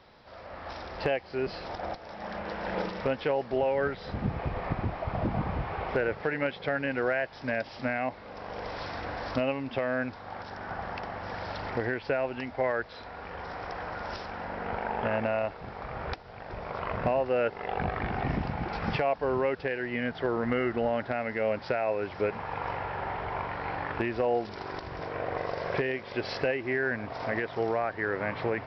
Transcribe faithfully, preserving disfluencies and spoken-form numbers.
Texas. Bunch of old blowers that have pretty much turned into rat's nests now. None of them turn. We're here salvaging parts. And uh, all the chopper rotator units were removed a long time ago and salvaged, but these old pigs just stay here, and I guess we'll rot here eventually.